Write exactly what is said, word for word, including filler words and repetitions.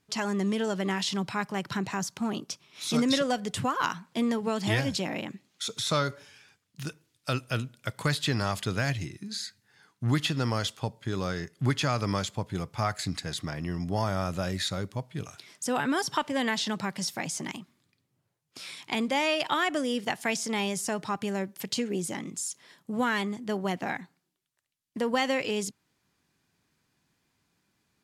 in the middle of a national park like Pump House Point, so, in the middle so, of the Trois, in the World Heritage yeah. Area. So, so the, a, a, a question after that is, which are the most popular? Which are the most popular parks in Tasmania, and why are they so popular? So our most popular national park is Freycinet. And they, I believe that Freycinet is so popular for two reasons. One, the weather. The weather is